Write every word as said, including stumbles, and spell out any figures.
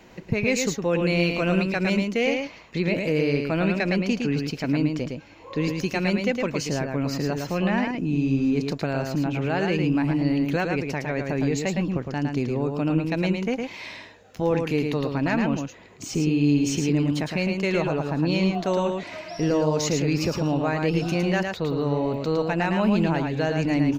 Pegue supone económicamente, eh, económicamente y turísticamente. Turísticamente porque se da a conocer la zona y esto para las zonas rurales y más en el enclave que está Cabeza Villosa es importante. Y luego económicamente porque todos ganamos. Si, si viene mucha gente, los alojamientos, los servicios como bares y tiendas, todo, todo ganamos y nos ayuda a dinamizar